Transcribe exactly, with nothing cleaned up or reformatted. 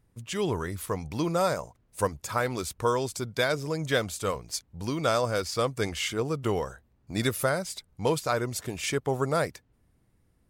Jewelry from Blue Nile. From timeless pearls to dazzling gemstones, Blue Nile has something she'll adore. Need it fast? Most items can ship overnight.